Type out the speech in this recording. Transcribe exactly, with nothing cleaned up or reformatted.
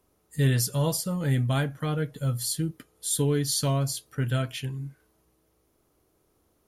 It is also a byproduct of soup soy sauce production.